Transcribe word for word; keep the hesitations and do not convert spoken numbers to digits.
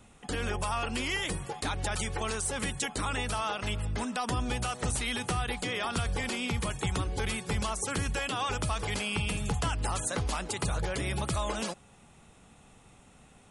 दिलबार नी चाचा जी पुलिस विच थानेदार नी मुंडा मामे दा तहसीलदार गया लगनी वड्डी मंत्री दी मासड़ दे नाल पगनी दादा सरपंच झगड़े मकाउण नूं